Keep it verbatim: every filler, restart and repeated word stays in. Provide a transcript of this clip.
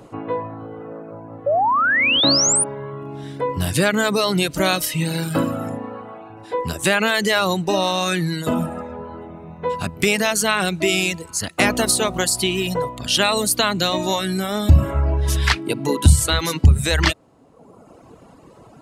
Наверное, был неправ я, наверное, делал больно. Обида за обидой, за это все прости, но, пожалуйста, довольно. Я буду самым, поверь мне.